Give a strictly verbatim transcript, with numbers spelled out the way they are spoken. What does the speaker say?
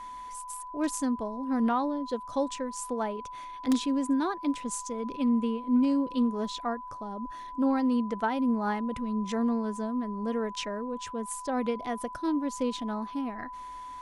were simple, her knowledge of culture slight, and she was not interested in the New English Art Club, nor in the dividing line between journalism and literature, which was started as a conversational hare.